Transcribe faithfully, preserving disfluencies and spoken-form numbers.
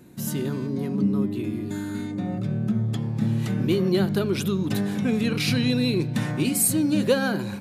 Всем немногих. Меня там ждут вершины и снега.